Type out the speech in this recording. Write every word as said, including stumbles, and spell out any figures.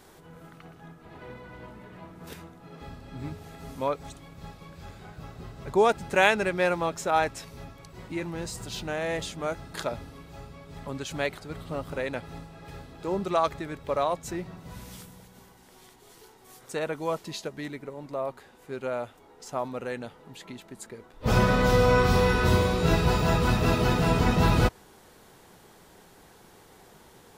Mhm. Mal. Ein guter Trainer hat mir einmal gesagt, ihr müsst den Schnee schmecken. Und er schmeckt wirklich nach Rennen. Die Unterlage die wird parat sein. Sehr eine gute, stabile Grundlage für äh, das Hammerrennen am Skispitzcup.